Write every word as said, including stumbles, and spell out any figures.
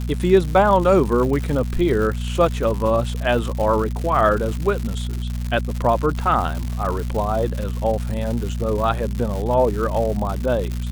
If he is bound over, we can appear, such of us as are required as witnesses. At the proper time, I replied, as offhand as though I had been a lawyer all my days.